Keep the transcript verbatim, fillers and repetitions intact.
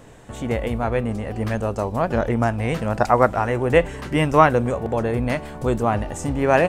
ရှိတယ်အိမ်မှာပဲနေနေအပြင်မဲ့တော့တော့ပေါ့နော်ကျွန်တော်အိမ်မှာနေကျွန်တော်ဒါအောက်ကဒါလေးဝေးတယ်ပြင်သွားရင်လည်းမျိုးအပေါ်ပေါ်လေးနဲ့ဝေးသွားရင်အဆင်ပြေပါတယ်